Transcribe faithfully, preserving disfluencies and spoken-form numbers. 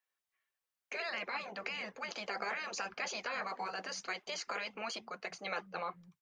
Küll ei paindu keel puldi taga rõõmsalt käsi taeva poole tõstvaid diskoritmuusikuteks nimetama.